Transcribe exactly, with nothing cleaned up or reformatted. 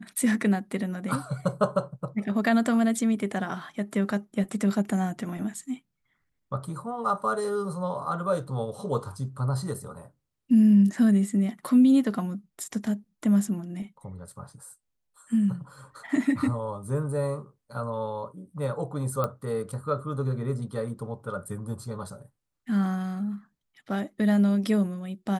強くなってるので、なんか他の友達見てたら、あやってよかっ、やっててよかったなって思いますね。まあ、基本アパレル、そのアルバイトもほぼ立ちっぱなしですよね。うん、そうですね。コンビニとかもずっと立ってますもんね。コンビニ立ちっぱなしです。うん。あの、全然、あの、ね、奥に座って客が来るときだけレジ行きゃいいと思ったら全然違いましたね。ああ、やっぱ裏の業務もいっぱい